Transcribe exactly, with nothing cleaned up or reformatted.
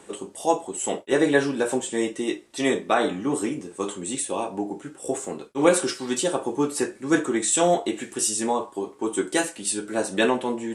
votre propre son. Et avec l'ajout de la fonctionnalité Tuned by Lou Reed, votre musique sera beaucoup plus profonde. Donc voilà ce que je pouvais dire à propos de cette nouvelle collection, et plus précisément à propos de ce casque qui se place bien entendu